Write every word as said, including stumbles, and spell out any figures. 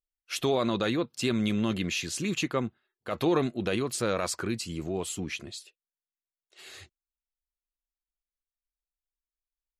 что оно дает тем немногим счастливчикам, которым удается раскрыть его сущность.